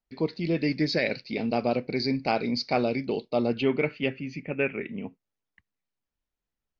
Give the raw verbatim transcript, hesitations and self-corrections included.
Il cortile dei deserti andava a rappresentare in scala ridotta la geografia fisica del regno.